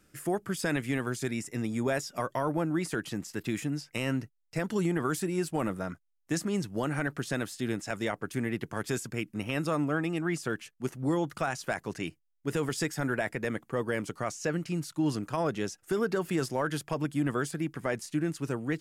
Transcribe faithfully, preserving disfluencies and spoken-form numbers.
four percent of universities in the U S are R one research institutions, and Temple University is one of them. This means one hundred percent of students have the opportunity to participate in hands-on learning and research with world-class faculty. With over six hundred academic programs across seventeen schools and colleges, Philadelphia's largest public university provides students with a rich